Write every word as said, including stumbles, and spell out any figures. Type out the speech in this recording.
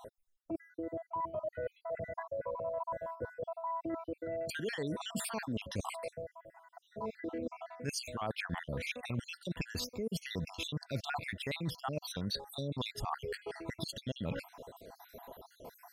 Today, I'm Family Talk. This is Roger Myers, and welcome to this Thursday edition of Doctor James Donaldson's Family Talk. In just a minute.